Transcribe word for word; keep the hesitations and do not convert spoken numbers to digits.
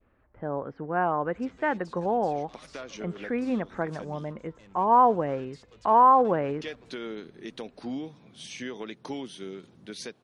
pill as well. But he said the goal in treating a pregnant woman is always, always